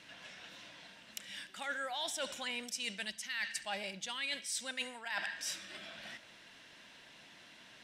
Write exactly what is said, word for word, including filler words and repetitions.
Carter also claimed he had been attacked by a giant swimming rabbit.